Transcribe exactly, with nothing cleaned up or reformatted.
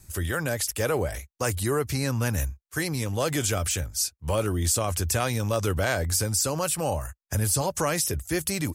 for your next getaway, like European linen, premium luggage options, buttery soft Italian leather bags, and so much more. And it's all priced at fifty to